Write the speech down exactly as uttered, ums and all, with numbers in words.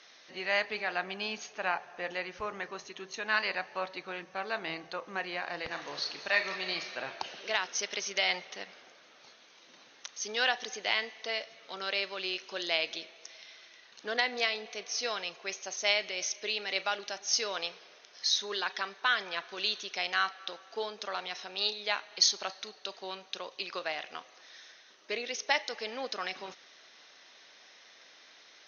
Di replica la Ministra per le riforme costituzionali e i rapporti con il Parlamento, Maria Elena Boschi. Prego, Ministra. Grazie, Presidente. Signora Presidente, onorevoli colleghi, non è mia intenzione in questa sede esprimere valutazioni sulla campagna politica in atto contro la mia famiglia e soprattutto contro il Governo. Per il rispetto che nutro nei confronti